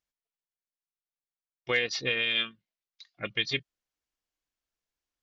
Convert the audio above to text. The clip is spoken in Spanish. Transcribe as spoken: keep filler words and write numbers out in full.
Pues eh, al principio,